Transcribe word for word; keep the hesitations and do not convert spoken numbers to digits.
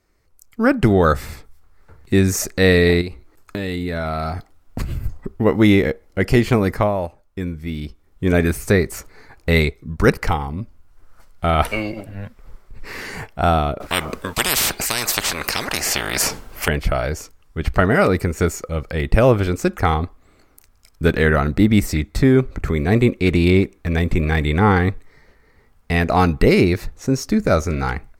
Red dwarf is a a uh, what we occasionally call in the United States a Britcom. Uh, mm-hmm. uh, a British science fiction comedy series franchise, which primarily consists of a television sitcom that aired on B B C Two between nineteen eighty-eight and nineteen ninety-nine, and on Dave since two thousand nine.